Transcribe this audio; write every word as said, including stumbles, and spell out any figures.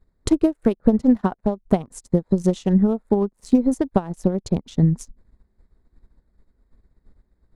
to give frequent and heartfelt thanks to the physician who affords you his advice or attentions.